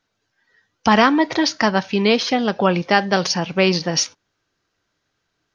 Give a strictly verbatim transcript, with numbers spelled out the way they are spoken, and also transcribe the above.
Paràmetres que defineixen la qualitat dels serveis destí.